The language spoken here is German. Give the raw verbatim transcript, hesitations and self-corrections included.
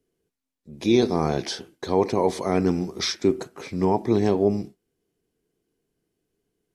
Gerald kaute auf einem Stück Knorpel herum.